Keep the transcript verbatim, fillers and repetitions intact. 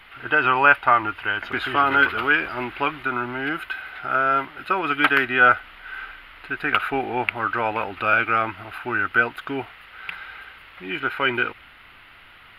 It is a left-handed thread, so it's fan out the way, unplugged and removed. Um, it's always a good idea to take a photo or draw a little diagram of where your belts go. You usually find it